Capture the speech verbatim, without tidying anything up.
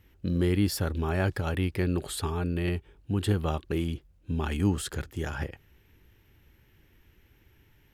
میری سرمایہ کاری کے نقصان نے مجھے واقعی مایوس کر دیا ہے۔